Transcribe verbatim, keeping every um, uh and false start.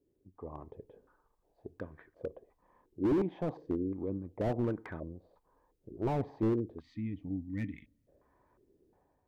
Granted, said Don Quixote. We shall see when the government comes, and I seem to see it already.